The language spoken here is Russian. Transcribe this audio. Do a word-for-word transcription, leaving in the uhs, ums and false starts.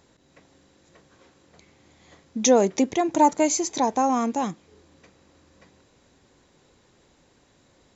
джой ты прям краткая сестра таланта